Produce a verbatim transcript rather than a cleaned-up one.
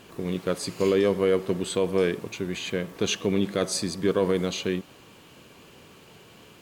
komunikacji kolejowej, autobusowej, oczywiście też komunikacji zbiorowej naszej